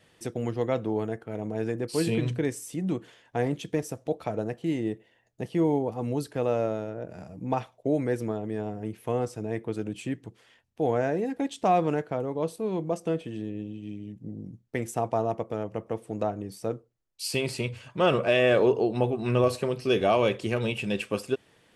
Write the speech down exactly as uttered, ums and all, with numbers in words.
como jogador, né, cara? Mas aí depois de de Sim. crescido, a gente pensa, pô, cara, não é que, não é que o, a música ela marcou mesmo a minha infância, né, e coisa do tipo. Pô, é inacreditável, né, cara? Eu gosto bastante de, de pensar para lá pra, pra aprofundar nisso, sabe? Sim, sim. Mano, é, o- o- uma- um negócio que é muito legal é que realmente, né, tipo, as trilhas